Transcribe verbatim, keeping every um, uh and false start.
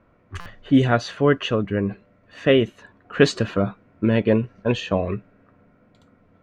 He has four children: Faith, Christopher, Megan and Sean.